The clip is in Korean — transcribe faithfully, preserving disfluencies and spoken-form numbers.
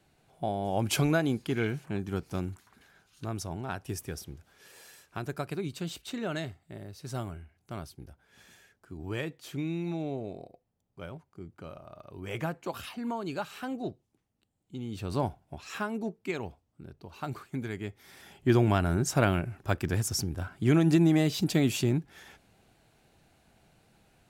어, 엄청난 인기를 누렸던 남성 아티스트였습니다. 안타깝게도 이천십칠 년에 에, 세상을 떠났습니다. 그 외증모가요? 그니까 외가 쪽 할머니가 한국인이셔서 한국계로 네, 또 한국인들에게 유독 많은 사랑을 받기도 했었습니다. 윤은진 님의 신청해 주신